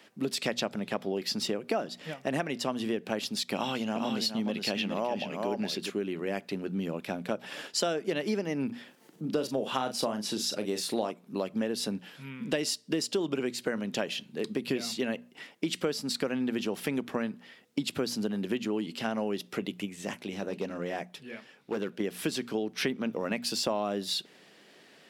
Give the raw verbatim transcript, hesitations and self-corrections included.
let's catch up in a couple of weeks and see how it goes. Yeah. And how many times have you had patients go, oh, you know, I'm oh, on this you know, new medication, this new medication, or oh, my goodness, oh, my it's really reacting with me, or I can't cope. So, you know, even in those more hard sciences, I guess, like like medicine, mm. they, there's still a bit of experimentation because, yeah. you know, each person's got an individual fingerprint. Each person's an individual. You can't always predict exactly how they're going to react, yeah. whether it be a physical treatment or an exercise.